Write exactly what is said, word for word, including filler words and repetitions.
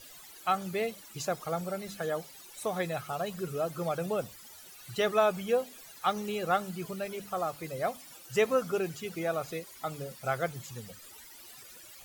आं बे हिसाब खालामग्रानि सायाव सहायनो हानाय गोहोआ गोमादोंमोन जेब्ला बियो आंनि रां दिहुननायनि फाला फैनायाव जेबो गोरोन्थि गैयालासे आंनो रागा दिन्थिदोंमोन।